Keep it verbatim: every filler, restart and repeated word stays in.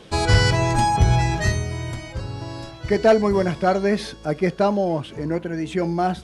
¿Qué tal? Muy buenas tardes. Aquí estamos en otra edición más